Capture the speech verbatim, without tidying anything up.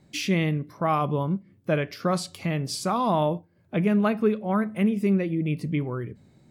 problem that a trust can solve, again, likely aren't anything that you need to be worried about.